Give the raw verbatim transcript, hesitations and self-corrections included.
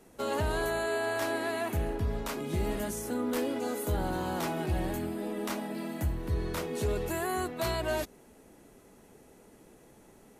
ये रस्म वफा है जो दिल पे